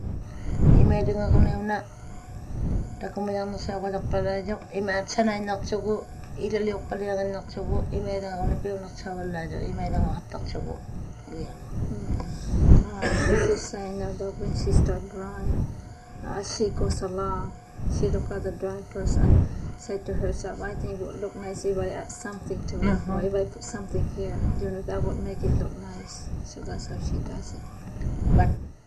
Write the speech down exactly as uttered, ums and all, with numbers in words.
имаалунгакунауна такумиарнерсаақалерпалаажоқ имаатсанайнартугу илалиорпалиаганнартугу имаалунгакуна пиунертсаваллаажо имаалунгақаттартугу This is another when she started crying. Uh, she goes along. She looked at the blind person, said to herself, I think it would look nice if I add something to it, uh-huh. or if I put something here. You know, that would make it look nice. So that's how she does it. But